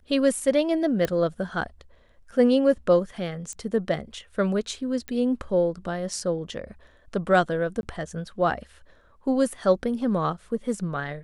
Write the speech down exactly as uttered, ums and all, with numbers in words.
He was sitting in the middle of the hut, clinging with both hands to the bench from which he was being pulled by a soldier, the brother of the peasant's wife, who was helping him off with his mired